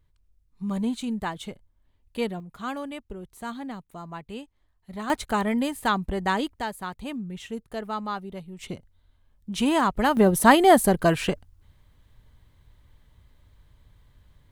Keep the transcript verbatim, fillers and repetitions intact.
મને ચિંતા છે કે રમખાણોને પ્રોત્સાહન આપવા માટે રાજકારણને સાંપ્રદાયિકતા સાથે મિશ્રિત કરવામાં આવી રહ્યું છે, જે આપણા વ્યવસાયને અસર કરશે.